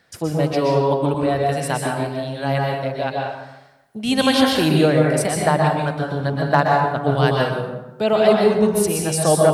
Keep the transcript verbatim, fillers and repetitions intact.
Full medyo magulo yan kasi sabi ni Ryan Ortega, hindi naman siya failure kasi ang dami kong natutunan, ang dami kong nakuha na. Pero I wouldn't say na sobrang